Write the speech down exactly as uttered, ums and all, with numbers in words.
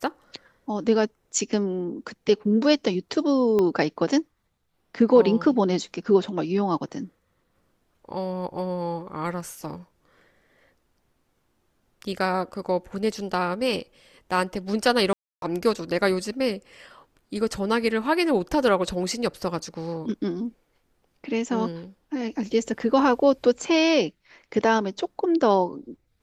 진짜? 어, 내가 지금 그때 공부했던 유튜브가 있거든? 그거 링크 어, 보내줄게. 그거 정말 유용하거든. 어, 어, 알았어. 네가 그거 보내준 다음에 나한테 문자나 이런 거 남겨줘. 내가 요즘에 이거 전화기를 확인을 못 하더라고. 정신이 없어가지고. 응, 응. 그래서, 음, 아, 알겠어. 그거 하고 또 책, 그 다음에 조금 더